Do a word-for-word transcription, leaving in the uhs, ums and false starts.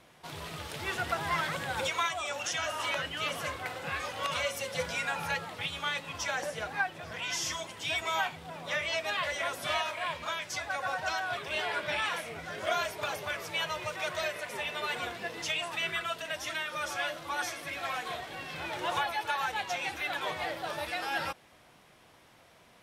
Внимание, участие десять одиннадцать. Принимает участие Рищук Дима, Яременко Ярослав, Марченко Богдан, Петренко Борис. Просьба спортсменов подготовиться к соревнованиям. Через две минуты начинаем ваши, ваши соревнования. По фехтованию через две минуты.